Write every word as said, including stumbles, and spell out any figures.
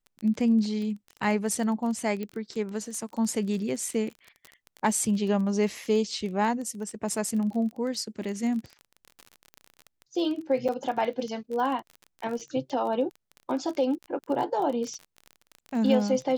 Entendi. Aí você não consegue, porque você só conseguiria ser, assim, digamos, efetivada se você passasse num concurso, por exemplo? Sim, porque eu trabalho, por exemplo, lá é um escritório onde só tem procuradores. E eu sou Aham. estagiária